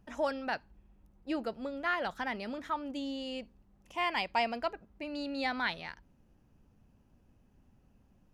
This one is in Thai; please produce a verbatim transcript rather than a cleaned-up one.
ทนแบบอยู่กับมึงได้หรอขนาดนี้มึงทำดีแค่ไหนไปมันก็ไปมีเมียใหม่อ่ะ